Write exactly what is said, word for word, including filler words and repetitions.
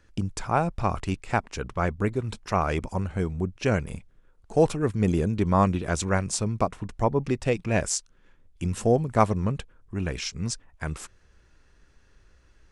Entire party captured by brigand tribe on homeward journey. Quarter of million demanded as ransom, but would probably take less. Inform government, relations, and